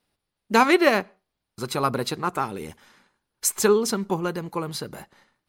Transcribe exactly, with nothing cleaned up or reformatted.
Davide, začala brečet Natálie. Střelil jsem pohledem kolem sebe.